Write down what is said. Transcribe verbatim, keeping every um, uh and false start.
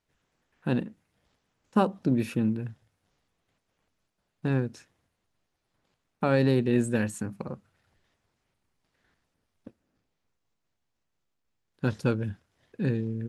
Hani tatlı bir filmdi. Evet. Aileyle izlersin falan. Ha, tabii. Ee,